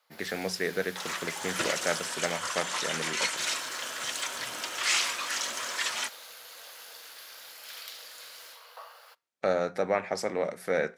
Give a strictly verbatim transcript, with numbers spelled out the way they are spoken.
الجيش المصري يقدر يدخل فلسطين في وقتها، بس ده ما حصلش يعني للأسف. آه، طبعا حصل وقف